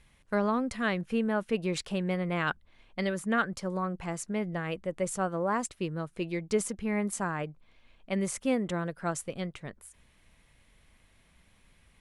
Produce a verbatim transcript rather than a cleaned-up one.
For a long time, female figures came in and out, and it was not until long past midnight that they saw the last female figure disappear inside and the skin drawn across the entrance.